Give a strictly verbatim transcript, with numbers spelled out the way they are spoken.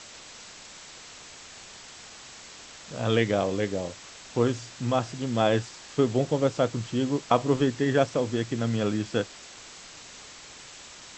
Ah, legal, legal. Pois massa demais. Foi bom conversar contigo. Aproveitei e já salvei aqui na minha lista